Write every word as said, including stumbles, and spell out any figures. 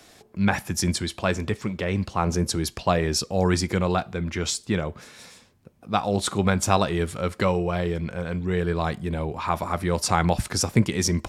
methods into his players and different game plans into his players, or is he going to let them just, you know, that old school mentality of, of go away and, and really like, you know, have have your time off? Because I think it is important